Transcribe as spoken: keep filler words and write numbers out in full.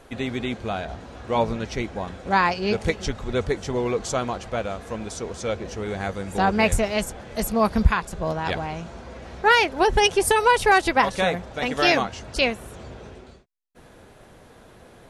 D V D player rather than a cheap one. Right. The picture, the picture will look so much better from the sort of circuitry we have involved. So it makes here. it it's, it's more compatible that yeah. way. Right. Well, thank you so much, Roger Batchelor. Okay. Thank, thank you very you. much. Cheers.